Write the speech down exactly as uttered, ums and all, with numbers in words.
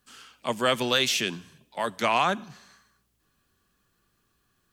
of Revelation are God,